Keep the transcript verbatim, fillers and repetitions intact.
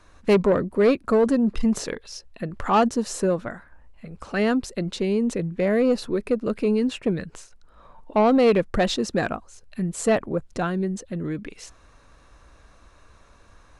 They bore great golden pincers, and prods of silver, and clamps and chains and various wicked-looking instruments, all made of precious metals, and set with diamonds and rubies.